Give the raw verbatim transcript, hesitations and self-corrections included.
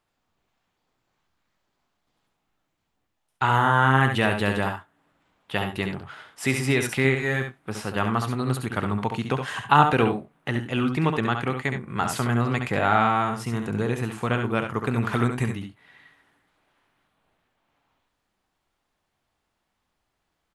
Ah, ya, ya, ya. Ya entiendo. Sí, sí, sí, es que pues allá más o menos me explicaron un poquito. Ah, pero el, el último tema creo que más o menos me queda sin entender es el fuera de lugar. Creo que nunca lo entendí.